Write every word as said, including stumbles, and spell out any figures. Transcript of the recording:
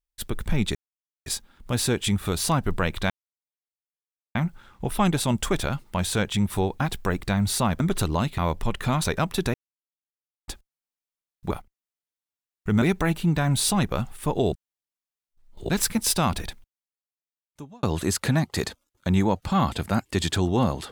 Facebook pages by searching for Cyber Breakdown, or find us on Twitter by searching for at Breakdown Cyber. Remember to like our podcast, stay up to date. Well, remember, we're breaking down cyber for all. Let's get started. The world is connected, and you are part of that digital world.